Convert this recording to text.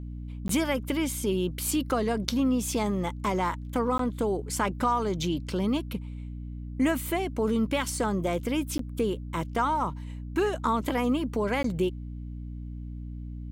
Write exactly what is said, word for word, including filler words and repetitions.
Directrice et psychologue clinicienne à la Toronto Psychology Clinic, le fait pour une personne d'être étiquetée à tort peut entraîner pour elle des